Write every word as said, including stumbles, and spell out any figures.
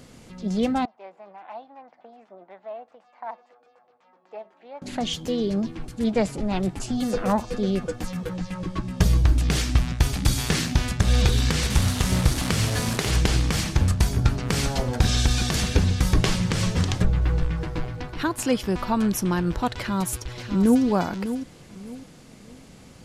Jemand, der seine eigenen Krisen bewältigt hat, der wird verstehen, wie das in einem Team auch geht. Herzlich willkommen zu meinem Podcast New Work.